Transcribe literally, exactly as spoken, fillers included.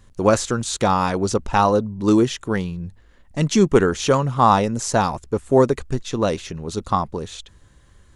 The western sky was a pallid bluish-green, and Jupiter shone high in the south before the capitulation was accomplished.